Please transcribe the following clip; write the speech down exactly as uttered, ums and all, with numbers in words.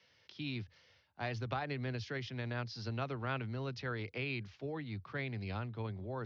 Kyiv, as the Biden administration announces another round of military aid for Ukraine in the ongoing war.